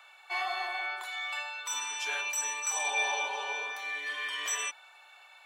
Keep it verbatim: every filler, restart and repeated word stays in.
You gently call me.